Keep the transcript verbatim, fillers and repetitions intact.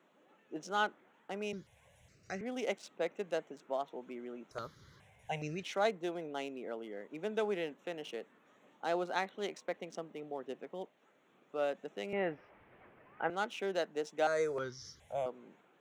It's not. I mean, I really expected that this boss will be really tough. I mean, we tried doing ninety earlier, even though we didn't finish it. I was actually expecting something more difficult, but the thing is, I'm not sure that this guy was um